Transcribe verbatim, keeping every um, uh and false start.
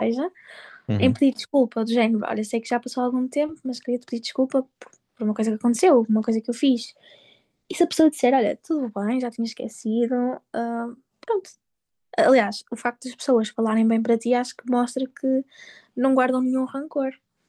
seja, uhum. em pedir desculpa, do género, olha, sei que já passou algum tempo, mas queria-te pedir desculpa por, por uma coisa que aconteceu, uma coisa que eu fiz. E se a pessoa disser, olha, tudo bem, já tinha esquecido, uh, pronto. Aliás, o facto das pessoas falarem bem para ti, acho que mostra que não guardam nenhum rancor.